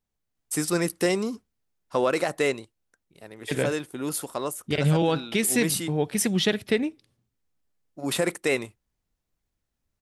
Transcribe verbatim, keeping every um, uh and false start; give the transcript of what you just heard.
السيزون التاني هو رجع تاني، يعني مش ايه خد ده؟ الفلوس وخلاص كده يعني خد هو ال... كسب ومشي. هو كسب وشارك تاني؟ وشارك تاني.